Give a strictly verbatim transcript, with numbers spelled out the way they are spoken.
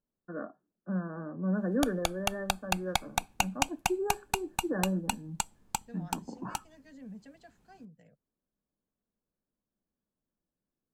ただ、うん、まあなんか夜眠れない感じだから、なんかあんまシリアス系好きじゃないんだよね。でもあれ、進撃の巨人めちゃめちゃ深いんだよ。